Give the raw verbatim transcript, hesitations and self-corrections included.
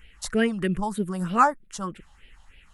exclaimed impulsively, "Hark, children!